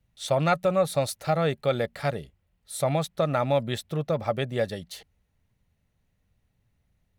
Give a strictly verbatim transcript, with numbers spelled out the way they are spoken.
ସନାତନ ସଂସ୍ଥାର ଏକ ଲେଖାରେ ସମସ୍ତ ନାମ ବିସ୍ତୃତ ଭାବେ ଦିଆଯାଇଛି ।